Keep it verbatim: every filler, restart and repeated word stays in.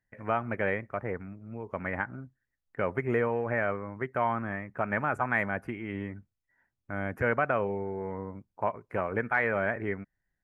Vâng, mấy cái đấy có thể mua của mấy hãng kiểu Vicleo hay là Victor này. Còn nếu mà sau này mà chị ờ, chơi bắt đầu có kiểu lên tay rồi ấy thì